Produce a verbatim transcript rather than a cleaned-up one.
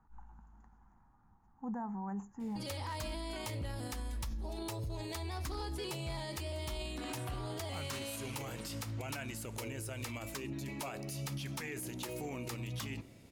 Удовольствие. Wananisokoneza ni mafeti pati chipeze chifundo ni chini